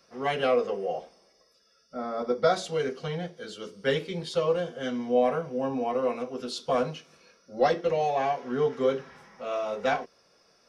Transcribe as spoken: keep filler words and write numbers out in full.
right out of the wall. Uh, the best way to clean it is with baking soda and water, warm water on it with a sponge. Wipe it all out real good. Uh, that